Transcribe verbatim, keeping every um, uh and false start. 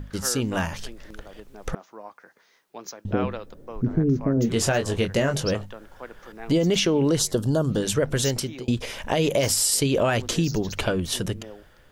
It seemed like. Thinking that I didn't have enough rocker. Once I bowed out the boat, I had far too. He decided to get down to it. The initial list of numbers represented the A S C I keyboard codes for the